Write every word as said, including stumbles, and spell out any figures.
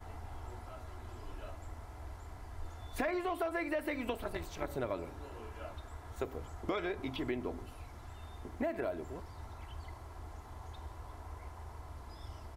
sekiz yüz doksan sekiz'e sekiz yüz doksan sekiz çıkarsına kalır. sıfır. Bölü iki bin dokuz. Nedir Ali bu?